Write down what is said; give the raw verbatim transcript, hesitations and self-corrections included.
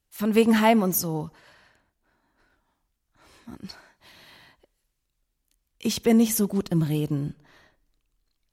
Von wegen Heim und so. Mann. Ich bin nicht so gut im Reden.